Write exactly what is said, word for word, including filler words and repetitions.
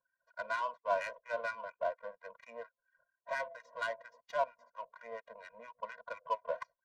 announced by S P L M and by President Kiir have the slightest chance of creating a new political progress